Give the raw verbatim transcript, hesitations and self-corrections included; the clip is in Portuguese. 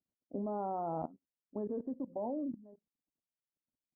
uma, um exercício bom, né,